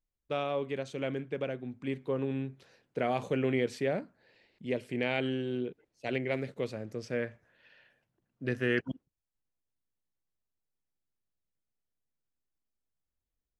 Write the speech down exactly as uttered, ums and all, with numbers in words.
dado que era solamente para cumplir con un trabajo en la universidad y al final salen grandes cosas. Entonces, desde...